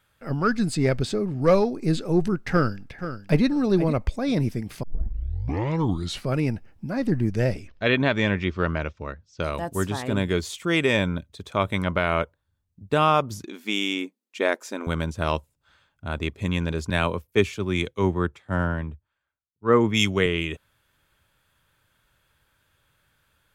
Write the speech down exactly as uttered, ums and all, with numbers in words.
Emergency episode, Roe is overturned. I didn't really want to play anything fun. Honor is funny, and neither do they. I didn't have the energy for a metaphor, so That's we're just going to go straight in to talking about Dobbs v. Jackson Women's Health, uh, the opinion that is now officially overturned. Roe v. Wade.